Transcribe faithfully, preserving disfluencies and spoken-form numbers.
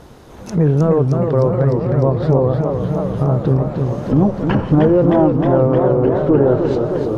Международного правоохранительного слова. А, то... Ну, наверное, история